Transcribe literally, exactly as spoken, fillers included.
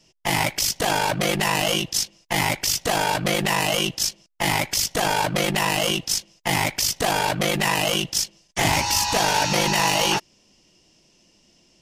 Exterminate! Exterminate! Exterminate! Exterminate! Exterminate!